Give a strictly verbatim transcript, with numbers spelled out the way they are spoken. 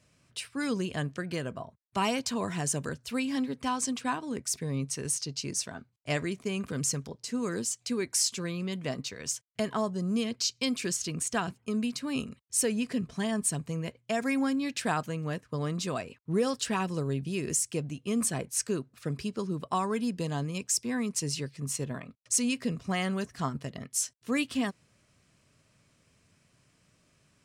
Truly unforgettable. Viator has over three hundred thousand travel experiences to choose from. Everything from simple tours to extreme adventures and all the niche, interesting stuff in between. So you can plan something that everyone you're traveling with will enjoy. Real traveler reviews give the inside scoop from people who've already been on the experiences you're considering. So you can plan with confidence. Free camp.